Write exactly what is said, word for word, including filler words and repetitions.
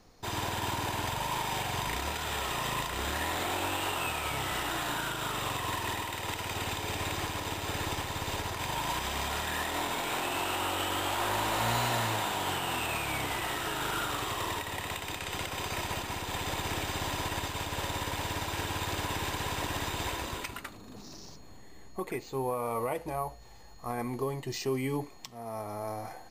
Okay, so uh, right now I'm going to show you uh,